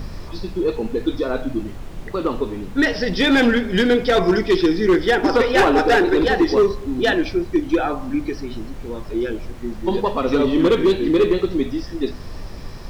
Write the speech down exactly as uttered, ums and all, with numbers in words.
puisque tout est complet, que Dieu a tout donné. Pourquoi il doit encore venir? Mais c'est Dieu même lui-même qui a voulu que Jésus revienne. Parce qu'il y a, attends, il y a des choses, il y a des choses que Dieu a voulu que c'est Jésus qui va faire. Il y a des choses que Dieu. Comme quoi, par exemple, j'aimerais bien, bien que tu me dises